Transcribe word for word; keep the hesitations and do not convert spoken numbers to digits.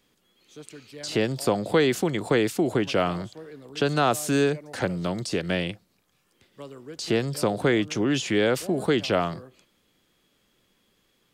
前总会妇女会副会长珍纳斯·肯农姐妹，前总会主日学副会长